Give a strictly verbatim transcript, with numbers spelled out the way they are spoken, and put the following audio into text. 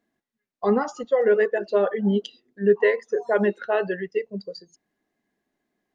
En instituant le répertoire unique, le texte permettra de lutter contre ce type.